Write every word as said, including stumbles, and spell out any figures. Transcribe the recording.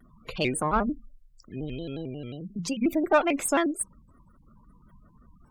Kazon? Mm, do you think that makes sense?